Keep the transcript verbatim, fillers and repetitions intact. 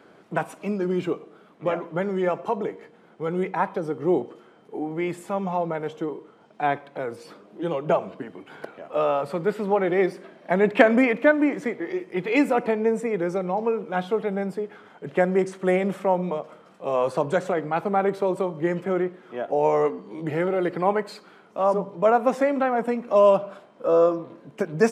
That's individual. But yeah. when we are public, when we act as a group, we somehow manage to act as, you know, dumb people. Yeah. Uh, so this is what it is. And it can be, it can be, see, it, it is a tendency, it is a normal, natural tendency. It can be explained from uh, uh, subjects like mathematics also, game theory, yeah. or behavioral economics. Um, so, but at the same time, I think uh, uh, th this